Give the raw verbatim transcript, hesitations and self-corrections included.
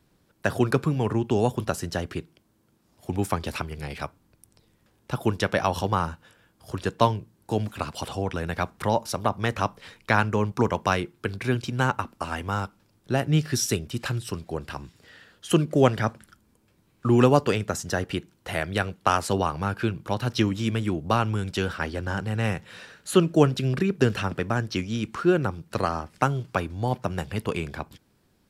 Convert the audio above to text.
แต่คุณก็เพิ่งมารู้ตัวว่าคุณตัดสินใจผิดคุณผู้ฟังจะทำยังไงครับถ้าคุณจะไปเอาเขามาคุณจะต้องก้มกราบขอโทษเลยนะครับเพราะสำหรับแม่ทัพการโดนปลดออกไปเป็นเรื่องที่น่าอับอายมากและนี่คือสิ่งที่ท่านซุนกวนทำซุนกวนครับรู้แล้วว่าตัวเองตัดสินใจผิดแถมยังตาสว่างมากขึ้นเพราะถ้าจิวยี่ไม่อยู่บ้านเมืองเจอหายนะแน่ๆซุนกวนจึงรีบเดินทางไปบ้านจิวยี่เพื่อนำตราตั้งไปมอบตำแหน่งให้ตัวเองครับ